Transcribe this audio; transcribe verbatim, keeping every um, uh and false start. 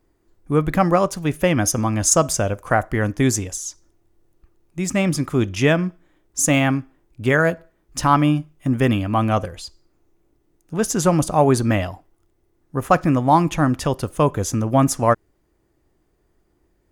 who have become relatively famous among a subset of craft beer enthusiasts. These names include Jim, Sam, Garrett, Tommy, and Vinny, among others. The list is almost always a male, reflecting the long-term tilt of focus in the once large